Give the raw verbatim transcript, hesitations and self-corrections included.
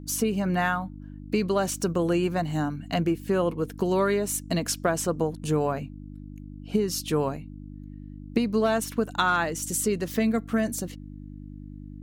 see him now, be blessed to believe in him, and be filled with glorious, inexpressible joy. His joy. Be blessed with eyes to see the fingerprints of